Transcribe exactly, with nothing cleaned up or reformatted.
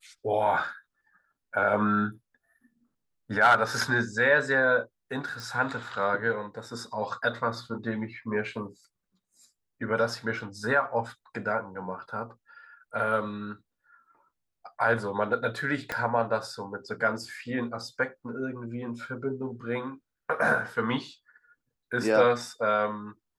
Boah, ähm, ja, das ist eine sehr, sehr interessante Frage und das ist auch etwas, für dem ich mir schon, über das ich mir schon sehr oft Gedanken gemacht habe. Ähm, also, man, natürlich kann man das so mit so ganz vielen Aspekten irgendwie in Verbindung bringen. Für mich ist Ja, das ähm,